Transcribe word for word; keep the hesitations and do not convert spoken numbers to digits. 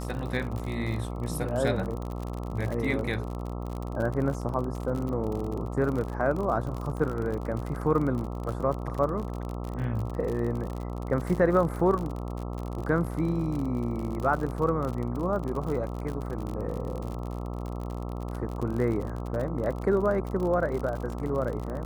بيستنوا ترم، في بيستنوا سنة، ده كتير أيوة. كده. انا في ناس صحابي استنوا ترم بحاله عشان خاطر كان في فورم المشروع التخرج. كان في تقريبا فورم، وكان في بعد الفورم ما بيملوها بيروحوا يأكدوا في في الكلية، فاهم؟ يأكدوا بقى، يكتبوا ورقي بقى، تسجيل ورقي، فاهم؟